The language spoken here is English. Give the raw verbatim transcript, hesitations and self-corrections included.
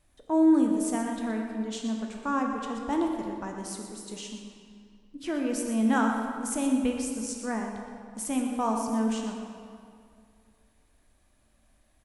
Only the sanitary condition of a tribe which has benefited by this superstition. Curiously enough, the same baseless dread, the same false notion of